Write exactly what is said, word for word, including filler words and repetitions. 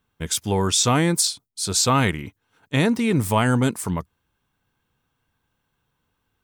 explores science, society, and the environment from a